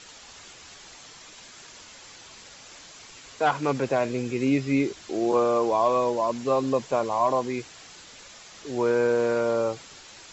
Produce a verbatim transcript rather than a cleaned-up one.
احمد بتاع الانجليزي و... وع- وعبد الله بتاع العربي و...